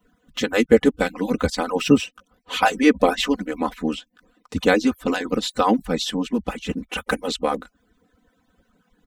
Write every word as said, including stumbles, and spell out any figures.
چنئی پیٹھ بنگلور گژھان اوسُس ہائی وے باسیو نہٕ مےٚ محفوظ تکیازِ فلائی اوورس تام پھسیوس بہٕ بجن ٹرکن منز باگ۔